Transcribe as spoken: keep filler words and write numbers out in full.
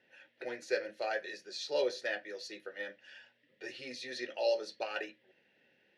point seven five is the slowest snap you'll see from him, but he's using all of his body